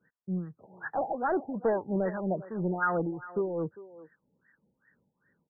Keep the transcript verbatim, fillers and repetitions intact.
Mm. A, a lot of people, when they're talking about seasonality too,